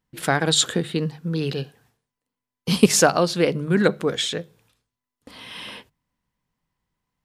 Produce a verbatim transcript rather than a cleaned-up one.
die Pfarrersköchin Mehl. Ich sah aus wie ein Müllerbursche.